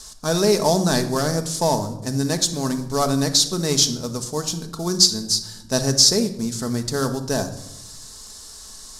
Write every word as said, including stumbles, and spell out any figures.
I lay all night where I had fallen, and the next morning brought an explanation of the fortunate coincidence that had saved me from a terrible death.